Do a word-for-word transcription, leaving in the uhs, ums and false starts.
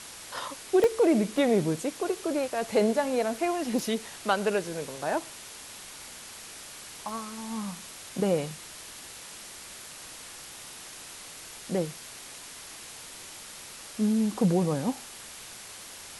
꾸리꾸리 느낌이 뭐지? 꾸리꾸리가 된장이랑 새우젓이 만들어주는 건가요? 아, 네, 네. 음, 그 뭐 넣어요?